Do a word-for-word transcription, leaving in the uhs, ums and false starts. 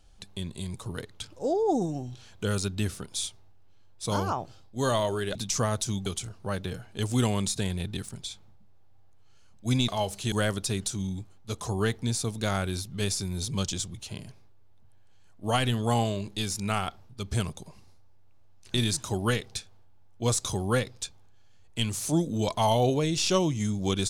and incorrect. Ooh. There's a difference. So wow. we're already to try to filter right there if we don't understand that difference. We need to off key gravitate to the correctness of God as best and as much as we can. Right and wrong is not the pinnacle. It is correct. What's correct? And fruit will always show you what is